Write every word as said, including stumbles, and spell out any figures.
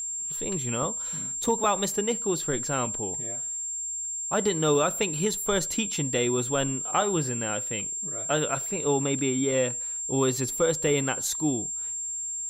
things, you know. Mm. Talk about Mister Nichols, for example. Yeah. I didn't know. I think his first teaching day was when I was in there, I think. Right. I, I think, or maybe a year, or it was his first day in that school.